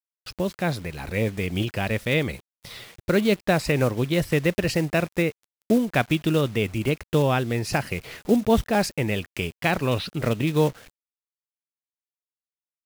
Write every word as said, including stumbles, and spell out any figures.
los podcasts de la red de Emilcar F M. Proyecta se enorgullece de presentarte un capítulo de Directo al Mensaje, un podcast en el que Carlos Rodrigo